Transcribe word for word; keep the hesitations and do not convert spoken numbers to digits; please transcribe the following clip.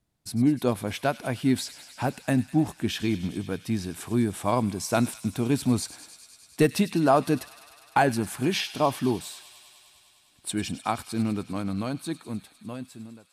Das Mühldorfer Stadtarchivs hat ein Buch geschrieben über diese frühe Form des sanften Tourismus. Der Titel lautet »Also frisch drauf los«. Zwischen achtzehnhundertneunundneunzig und neunzehnhundert